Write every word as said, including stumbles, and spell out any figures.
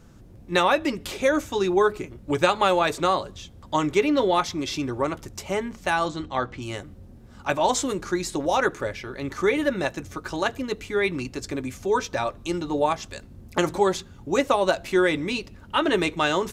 Now, I've been carefully working, without my wife's knowledge, on getting the washing machine to run up to ten thousand R P M. I've also increased the water pressure and created a method for collecting the pureed meat that's going to be forced out into the wash bin. And of course, with all that pureed meat, I'm going to make my own